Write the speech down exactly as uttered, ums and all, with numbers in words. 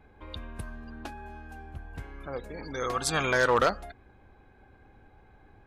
okay, இந்த original லேயரோட